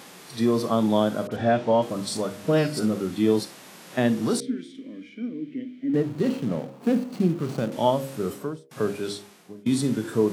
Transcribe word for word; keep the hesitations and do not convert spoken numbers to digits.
deals online up to half off on select plants and other deals. And listeners to our show get an additional fifteen percent off their first purchase when using the code